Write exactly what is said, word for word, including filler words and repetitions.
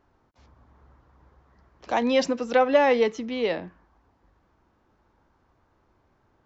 конечно поздравляю я тебе